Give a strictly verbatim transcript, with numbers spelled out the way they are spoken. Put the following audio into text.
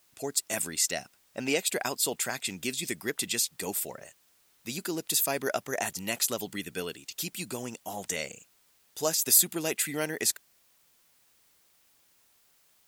supports every step, and the extra outsole traction gives you the grip to just go for it. The eucalyptus fiber upper adds next-level breathability to keep you going all day. Plus, the Superlight Tree Runner is